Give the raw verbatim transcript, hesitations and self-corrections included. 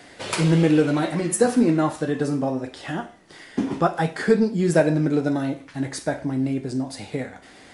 in the middle of the night. I mean, it's definitely enough that it doesn't bother the cat, but I couldn't use that in the middle of the night and expect my neighbors not to hear.